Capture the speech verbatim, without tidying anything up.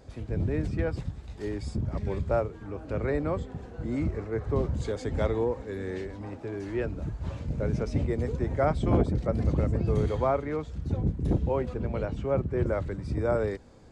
Las intendencias es aportar los terrenos y el resto se hace cargo eh, el Ministerio de Vivienda. Tal es así que en este caso es el plan de mejoramiento de los barrios. Hoy tenemos la suerte, la felicidad de